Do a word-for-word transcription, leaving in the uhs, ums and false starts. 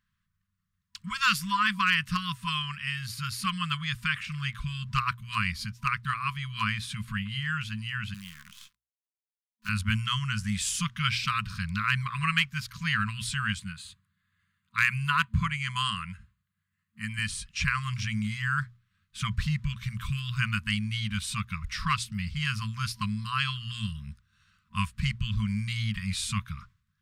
With us live via telephone is uh, someone that we affectionately call Doc Weiss. It's Doctor Avi Weiss, who for years and years and years has been known as the Sukkah Shadchan. Now, I'm, I want to make this clear in all seriousness. I am not putting him on in this challenging year so people can call him that they need a sukkah. Trust me, he has a list a mile long of people who need a sukkah.